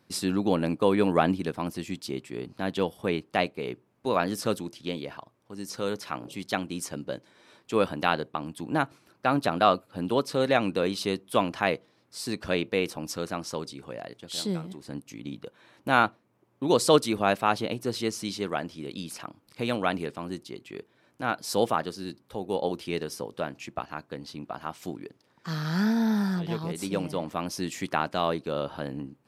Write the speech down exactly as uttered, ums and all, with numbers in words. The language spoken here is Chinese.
是如果能够用软体的方式去解决，那就会带给不管是车主体验也好，或是车厂去降低成本，就会很大的帮助。那刚刚讲到很多车辆的一些状态是可以被从车上收集回来的，就像刚刚主持人举例的。那如果收集回来发现，哎，这些是一些软体的异常，可以用软体的方式解决。那手法就是透过 O T A 的手段去把它更新，把它复原啊，就可以利用这种方式去达到一个很